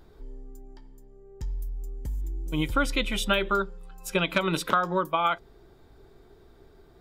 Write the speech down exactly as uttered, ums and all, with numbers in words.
When you first get your sniper, it's going to come in this cardboard box.